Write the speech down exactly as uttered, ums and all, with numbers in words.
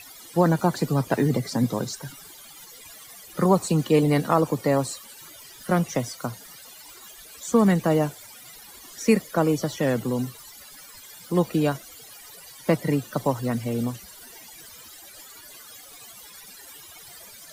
Vuonna kaksituhattayhdeksäntoista. Ruotsinkielinen alkuteos Francesca. Suomentaja Sirkka-Liisa Sjöblom. Lukija Petriikka Pohjanheimo.